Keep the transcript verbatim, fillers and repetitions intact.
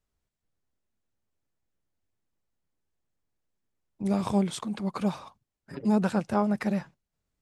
لا خالص، كنت بكرهها. انا دخلتها وانا كارهها.